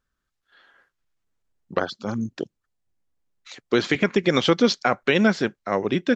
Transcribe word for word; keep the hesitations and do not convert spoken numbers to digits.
Bastante. Pues fíjate que nosotros apenas eh, ahorita